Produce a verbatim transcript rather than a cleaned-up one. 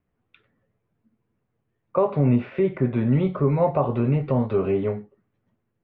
Quand on n'est fait que de nuit, comment pardonner tant de rayons?